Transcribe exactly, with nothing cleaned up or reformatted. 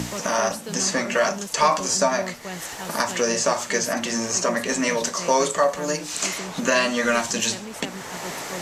uh, the sphincter at the top of the stomach, after the esophagus empties into the stomach, isn't able to close properly, then you're going to have to just